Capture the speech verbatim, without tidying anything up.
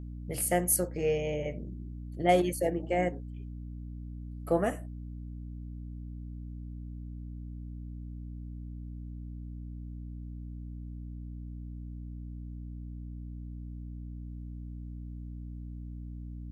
nel senso che lei e i suoi amichetti. Come?